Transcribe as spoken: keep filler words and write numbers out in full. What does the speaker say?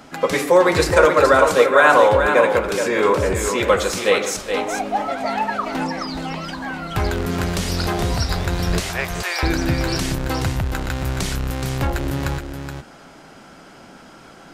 But before we just cut open a rattlesnake rattle, we gotta come to the zoo and see a bunch of snakes. Snakes.